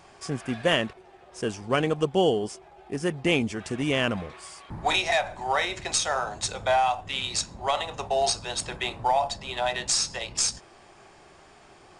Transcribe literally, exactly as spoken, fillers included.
since the vet says running of the bulls is a danger to the animals. We have grave concerns about these running of the bulls events that are being brought to the United States.